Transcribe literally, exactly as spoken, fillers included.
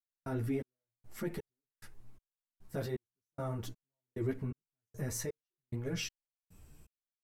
alveolar fricative, that is the sound written as S H in English,